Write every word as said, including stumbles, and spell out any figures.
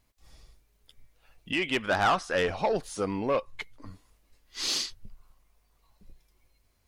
You give the house a wholesome look.